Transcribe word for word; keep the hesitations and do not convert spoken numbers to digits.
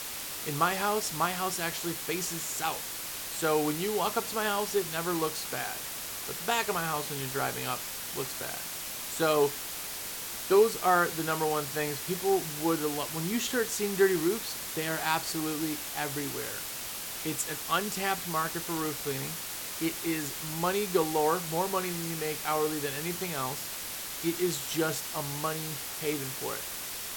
In my house, my house actually faces south. So when you walk up to my house, it never looks bad. But the back of my house when you're driving up looks bad. So those are the number one things. People would, when you start seeing dirty roofs, they are absolutely everywhere. It's an untapped market for roof cleaning. It is money galore, more money than you make hourly than anything else. It is just a money haven for it.